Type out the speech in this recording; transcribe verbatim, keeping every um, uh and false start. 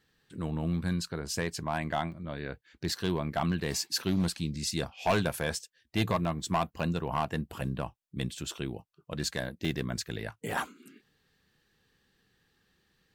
Nogle unge mennesker, der sagde til mig en gang, når jeg beskriver en gammeldags skrivemaskine, de siger, hold dig fast, det er godt nok en smart printer, du har, den printer, mens du skriver. Og det, skal, det er det, man skal lære. Ja.